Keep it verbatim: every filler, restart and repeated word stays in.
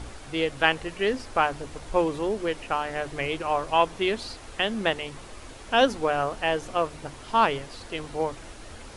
The advantages by the proposal which I have made are obvious and many, as well as of the highest importance.